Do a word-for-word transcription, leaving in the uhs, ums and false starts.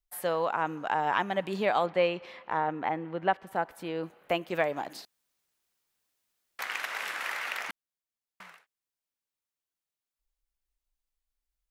So um, uh, I'm going to be here all day um, and would love to talk to you. Thank you very much.